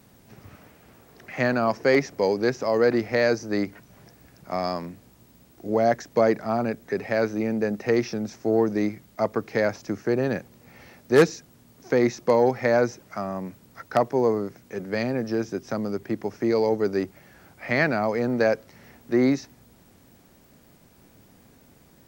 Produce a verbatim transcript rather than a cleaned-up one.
Hanau face bow. This already has the um, wax bite on it. It has the indentations for the upper cast to fit in it. This face bow has um, a couple of advantages that some of the people feel over the Hanau, in that these